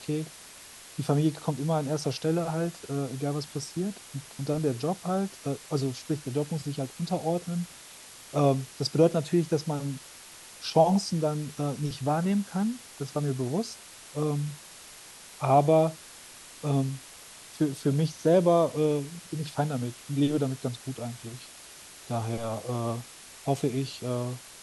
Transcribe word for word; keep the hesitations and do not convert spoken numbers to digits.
okay, die Familie kommt immer an erster Stelle halt, äh, egal was passiert. Und, und dann der Job halt, äh, also sprich, der Job muss sich halt unterordnen. Ähm, das bedeutet natürlich, dass man Chancen dann äh, nicht wahrnehmen kann. Das war mir bewusst. Ähm, aber ähm, für, für mich selber äh, bin ich fein damit und lebe damit ganz gut eigentlich. Daher äh, hoffe ich, äh,